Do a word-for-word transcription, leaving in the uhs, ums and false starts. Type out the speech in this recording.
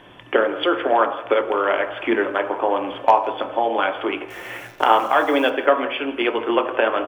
during the search warrants that were executed at Michael Cohen's office and home last week, um, arguing that the government shouldn't be able to look at them and